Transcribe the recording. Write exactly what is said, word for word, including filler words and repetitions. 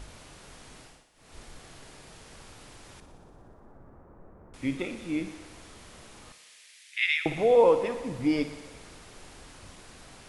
Entendi. Eu vou, eu tenho que ver.